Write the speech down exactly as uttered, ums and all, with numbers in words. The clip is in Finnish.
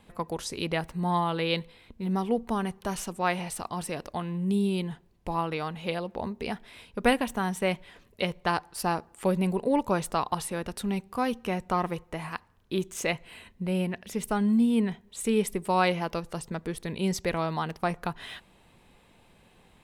kurssi-ideat maaliin, niin mä lupaan, että tässä vaiheessa asiat on niin paljon helpompia. Jo pelkästään se, että sä voit niin kuin ulkoistaa asioita, että sun ei kaikkea tarvitse tehdä itse, niin siis tää on niin siisti vaihe, ja toivottavasti mä pystyn inspiroimaan, että vaikka